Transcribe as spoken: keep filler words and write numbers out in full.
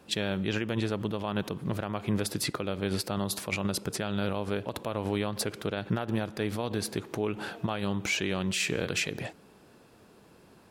gdzie jeżeli będzie zabudowany, to w ramach inwestycji kolejowej zostaną stworzone specjalne rowy odparowujące, które nadmiar tej wody z tych pól mają przyjąć do siebie.